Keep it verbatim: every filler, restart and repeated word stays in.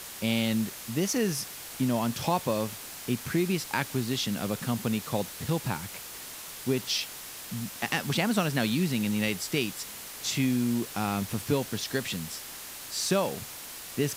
And this is, you know, on top of a previous acquisition of a company called PillPack, which which Amazon is now using in the United States to um, fulfill prescriptions. So this